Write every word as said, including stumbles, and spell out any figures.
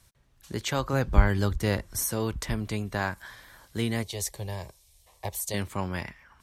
The chocolate bar looked so tempting that Lena just couldn't abstain from it.